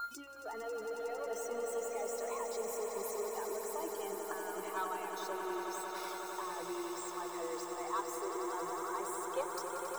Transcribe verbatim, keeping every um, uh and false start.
do another video as soon as these guys start hatching so you can see what that looks like and um, how I actually use uh, these fly cutters. But I absolutely love them. I skipped